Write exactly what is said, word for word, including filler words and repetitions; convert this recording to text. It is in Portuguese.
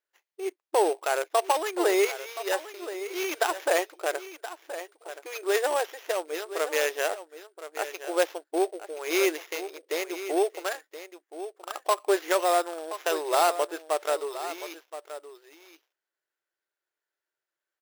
E, pô, cara, só fala inglês, cara, só e, assim, inglês e dá certo, cara. E dá certo, cara. Porque o inglês é o essencial mesmo pra viajar. Assim, conversa um pouco com eles, entende um pouco, né? Entende um pouco, né? Qualquer coisa joga lá no celular, bota isso pra traduzir, bota isso pra traduzir.